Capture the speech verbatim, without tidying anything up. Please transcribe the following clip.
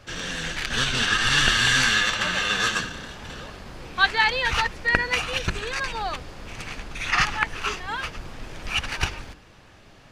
Rogerinho, eu tô te esperando aqui em cima, amor.